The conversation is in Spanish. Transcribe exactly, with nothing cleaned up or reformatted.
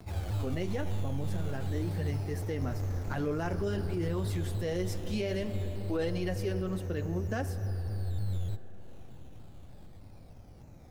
Con ella vamos a hablar de diferentes temas. A lo largo del video, si ustedes quieren, pueden ir haciéndonos preguntas.